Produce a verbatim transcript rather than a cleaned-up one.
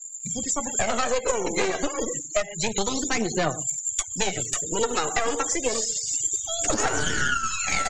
Puta, essa boca. Ela vazou pro mundo. É, gente, todo mundo faz isso, Léo. Veja, mas normal. Ela não tá conseguindo.